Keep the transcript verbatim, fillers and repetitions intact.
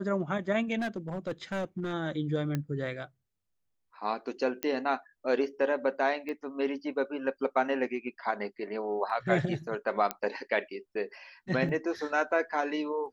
रहा हूँ वहां जाएंगे ना तो बहुत अच्छा अपना एंजॉयमेंट हो जाएगा। हाँ तो चलते हैं ना। और इस तरह बताएंगे तो मेरी जीभ अभी लपलपाने लगेगी खाने के लिए, वो वहाँ का डिश और तमाम तरह का डिश। मैंने तो सुना था खाली वो